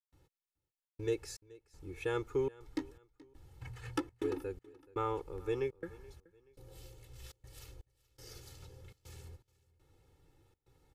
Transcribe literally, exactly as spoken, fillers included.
Mix your shampoo with a good amount of vinegar.